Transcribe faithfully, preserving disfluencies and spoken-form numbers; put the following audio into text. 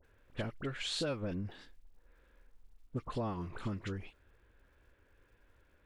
Chapter seven. The Clown Country.